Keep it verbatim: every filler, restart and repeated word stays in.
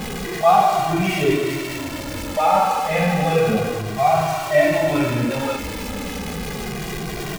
पाँच गुणिले पाँच एम वर्ग पाँच एम वर्ग